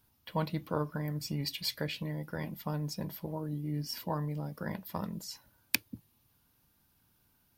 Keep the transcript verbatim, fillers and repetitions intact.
Twenty programs use discretionary grant funds and four use formula grant funds.